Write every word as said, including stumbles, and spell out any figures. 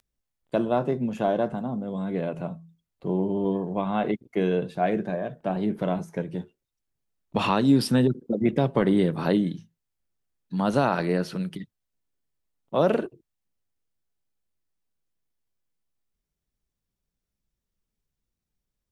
कल रात एक मुशायरा था ना, मैं वहाँ गया था। तो वहाँ एक शायर था यार, ताहिर फराज करके। भाई उसने जो कविता पढ़ी है भाई, मजा आ गया सुन के। और